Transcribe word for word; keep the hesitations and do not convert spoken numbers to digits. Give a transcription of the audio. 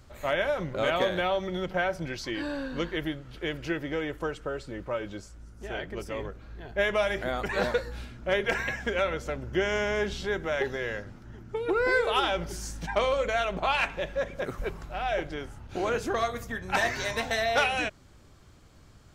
I am. Okay. Now, now I'm in the passenger seat. Look, if you if Drew, if you go to your first person, you probably just yeah, say, I can look see over. Yeah. Hey, buddy. Yeah, yeah. Hey, that was some good shit back there. Woo, I'm stoned out of my head. I just. What is wrong with your neck and head?